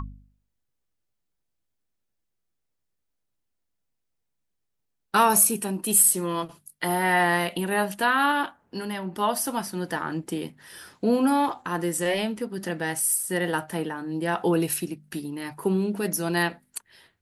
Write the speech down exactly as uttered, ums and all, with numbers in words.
Oh sì, tantissimo. Eh, in realtà non è un posto, ma sono tanti. Uno, ad esempio, potrebbe essere la Thailandia o le Filippine, comunque zone